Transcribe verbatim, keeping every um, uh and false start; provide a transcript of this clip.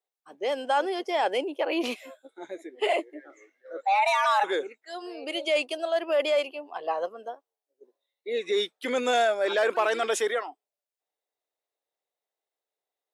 അത് എന്താന്ന് ചോദിച്ചാ അതെനിക്കറിയില്ല. ശരിക്കും ഇവര് ജയിക്കുന്നുള്ള ഒരു പേടിയായിരിക്കും, അല്ലാതെ എന്താ. ഈ ജയിക്കുമെന്ന് എല്ലാരും പറയുന്നുണ്ട്, ശരിയാണോ?